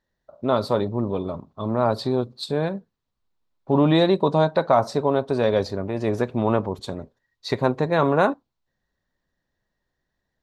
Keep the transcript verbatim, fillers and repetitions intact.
না, সরি, ভুল বললাম। আমরা আছি হচ্ছে পুরুলিয়ারই কোথাও একটা কাছে কোনো একটা জায়গায় ছিলাম, ঠিক আছে, এক্সাক্ট মনে পড়ছে না। সেখান থেকে আমরা